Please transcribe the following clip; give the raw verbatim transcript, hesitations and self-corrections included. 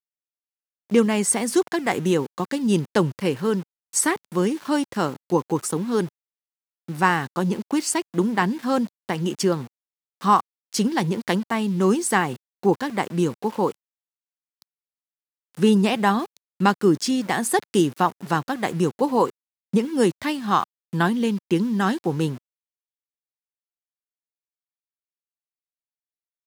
Điều này sẽ giúp các đại biểu có cái nhìn tổng thể hơn, sát với hơi thở của cuộc sống hơn và có những quyết sách đúng đắn hơn tại nghị trường. Họ chính là những cánh tay nối dài của các đại biểu Quốc hội. Vì nhẽ đó mà cử tri đã rất kỳ vọng vào các đại biểu Quốc hội, những người thay họ nói lên tiếng nói của mình.